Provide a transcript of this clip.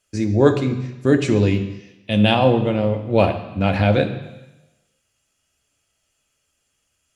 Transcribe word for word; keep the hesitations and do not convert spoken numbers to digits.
Is he working virtually and now we're going to what? Not have it?